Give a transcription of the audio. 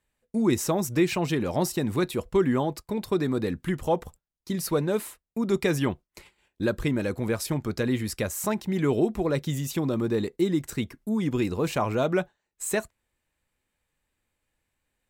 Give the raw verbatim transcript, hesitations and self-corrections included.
ou aient sens d'échanger leur ancienne voiture polluante contre des modèles plus propres, qu'ils soient neufs ou d'occasion. La prime à la conversion peut aller jusqu'à cinq mille euros pour l'acquisition d'un modèle électrique ou hybride rechargeable, certes